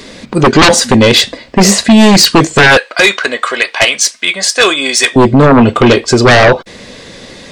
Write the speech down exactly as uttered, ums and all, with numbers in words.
with a gloss finish. This is for use with the open acrylic paints, but you can still use it with normal acrylics as well.